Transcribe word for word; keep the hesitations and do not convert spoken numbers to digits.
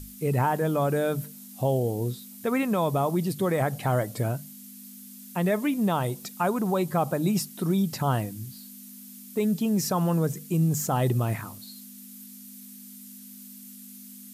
it had a lot of holes that we didn't know about. We just thought it had character. And every night, I would wake up at least three times thinking someone was inside my house.